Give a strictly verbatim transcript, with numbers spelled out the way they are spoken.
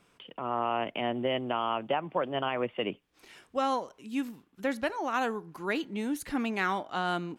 uh, and then uh, Davenport, and then Iowa City. Well, you've there's been a lot of great news coming out um,